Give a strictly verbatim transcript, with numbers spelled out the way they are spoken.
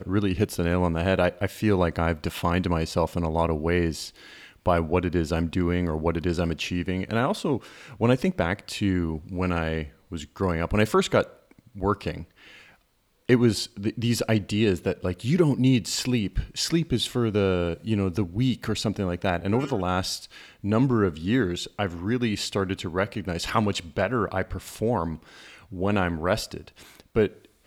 really hits the nail on the head. I, I feel like I've defined myself in a lot of ways by what it is I'm doing or what it is I'm achieving. And I also, when I think back to when I was growing up, when I first got working, it was th- these ideas that like, you don't need sleep. Sleep is for the, you know, the weak or something like that. And over the last number of years, I've really started to recognize how much better I perform when I'm rested. But